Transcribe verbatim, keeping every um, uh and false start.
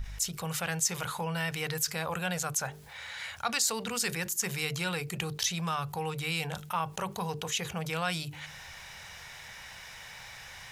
konferenci vrcholné vědecké organizace. Aby soudruzi vědci věděli, kdo třímá kolo dějin a pro koho to všechno dělají,